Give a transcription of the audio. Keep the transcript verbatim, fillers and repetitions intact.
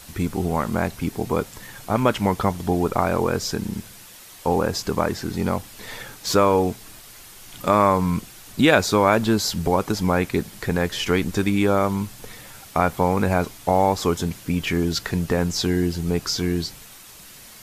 people who aren't Mac people, but I'm much more comfortable with iOS and O S devices, you know. So, um, yeah, so I just bought this mic. It connects straight into the um, iPhone. It has all sorts of features, condensers, mixers,